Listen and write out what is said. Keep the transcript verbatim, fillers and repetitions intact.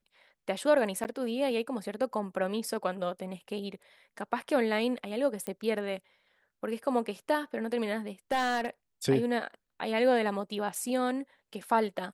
Te ayuda a organizar tu día y hay como cierto compromiso cuando tenés que ir. Capaz que online hay algo que se pierde, porque es como que estás, pero no terminás de estar. Hay Sí, una, hay algo de la motivación que falta.